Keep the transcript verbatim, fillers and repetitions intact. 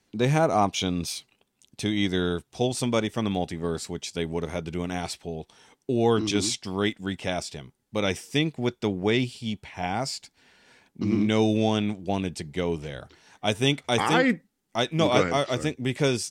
they had options to either pull somebody from the multiverse, which they would have had to do an ass pull, or mm-hmm. just straight recast him. But I think with the way he passed, mm-hmm. no one wanted to go there. I think, I think, I, I no, I, I, I think because